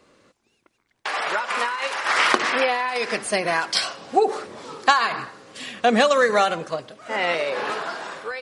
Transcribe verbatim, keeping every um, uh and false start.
Rough night? Yeah, you could say that. Whew. Hi, I'm Hillary Rodham Clinton. Hey.